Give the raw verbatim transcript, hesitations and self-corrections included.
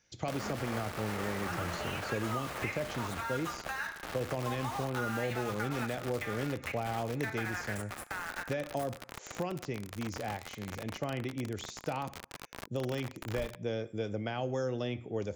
It's probably something not going away anytime soon. So we want protections in place, both on an endpoint or a mobile or in the network or in the cloud, in the data center, that are fronting these actions and trying to either stop the link that the, the, the malware link or the